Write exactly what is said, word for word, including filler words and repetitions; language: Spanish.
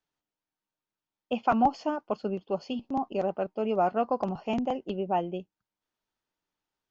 Es famosa por su virtuosismo y repertorio barroco como Händel y Vivaldi.